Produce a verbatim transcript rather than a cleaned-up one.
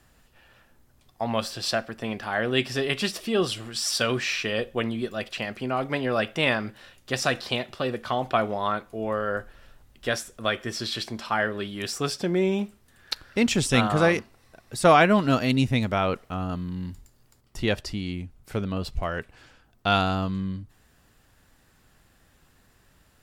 almost a separate thing entirely, because it, it just feels so shit when you get like champion augment. You're like, damn, guess I can't play the comp I want, or guess like this is just entirely useless to me. Interesting, because um, I so I don't know anything about um, T F T for the most part. Um,